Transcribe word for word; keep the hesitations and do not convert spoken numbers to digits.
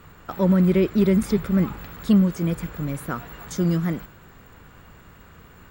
어머니를 잃은 슬픔은 김우진의 작품에서 중요한